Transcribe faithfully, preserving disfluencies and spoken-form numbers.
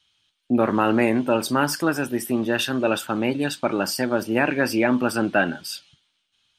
Normalment, els mascles es distingeixen de les femelles per les seves llargues i amples antenes.